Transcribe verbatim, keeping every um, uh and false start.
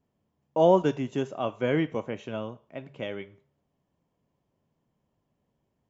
All the teachers are very professional and caring.